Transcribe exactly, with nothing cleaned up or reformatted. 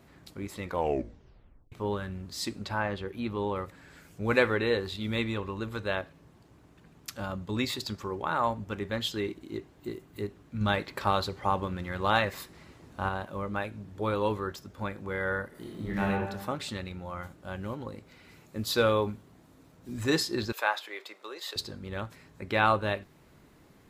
where you think, oh, people in suit and ties are evil or whatever it is. You may be able to live with that uh, belief system for a while, but eventually it, it, it might cause a problem in your life, uh, or it might boil over to the point where you're not able to function anymore uh, normally. And so this is the faster E F T belief system. You know, a gal that